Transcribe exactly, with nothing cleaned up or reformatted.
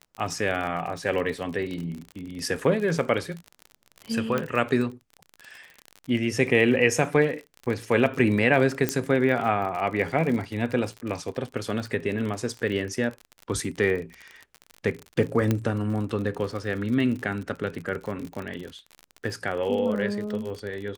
hacia, hacia el horizonte y, y se fue, desapareció. Sí. Se fue rápido. Y dice que él, esa fue, pues fue la primera vez que él se fue via- a, a viajar. Imagínate las, las otras personas que tienen más experiencia, pues sí te, te, te cuentan un montón de cosas. Y a mí me encanta platicar con, con ellos, pescadores y Mm, todos ellos.